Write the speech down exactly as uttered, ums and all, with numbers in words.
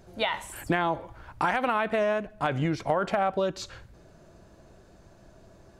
Yes. Now, I have an iPad, I've used our tablets.